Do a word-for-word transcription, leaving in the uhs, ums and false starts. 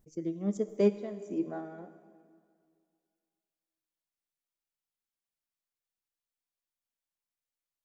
Se le vino ese techo encima.